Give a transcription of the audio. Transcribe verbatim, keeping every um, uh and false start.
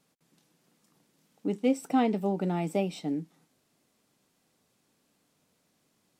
With this kind of organisation,